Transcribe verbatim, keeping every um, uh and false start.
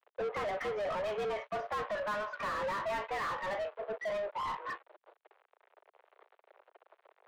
In tale occasione viene spostato il vano scala e alterata la distribuzione interna.